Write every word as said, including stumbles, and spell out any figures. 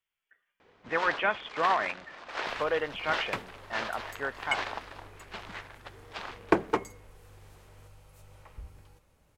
There were just drawings, coded instructions, and obscure text.